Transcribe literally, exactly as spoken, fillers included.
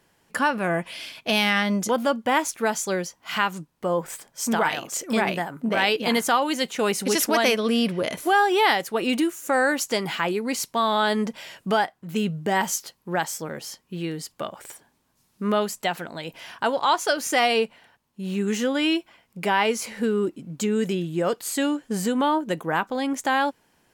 cover. And well, the best wrestlers have both styles right, in right. them, they, right? Yeah. And it's always a choice. It's which just what one, they lead with. Well, yeah, it's what you do first and how you respond. But the best wrestlers use both. Most definitely. I will also say, usually, guys who do the Yotsu Zumo, the grappling style,